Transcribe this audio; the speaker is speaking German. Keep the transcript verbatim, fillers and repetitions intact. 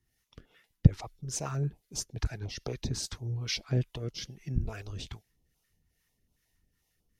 Der Wappensaal ist mit einer späthistorisch altdeutschen Inneneinrichtung.